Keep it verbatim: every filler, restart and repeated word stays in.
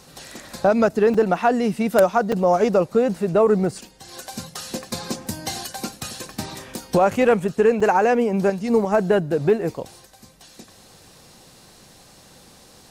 أما الترند المحلي، فيفا يحدد مواعيد القيد في الدوري المصري. وأخيرا في الترند العالمي، إنفانتينو مهدد بالإيقاف.